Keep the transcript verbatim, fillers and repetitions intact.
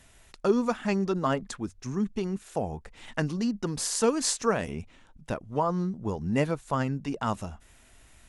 overhang the night with drooping fog, and lead them so astray that one will never find the other.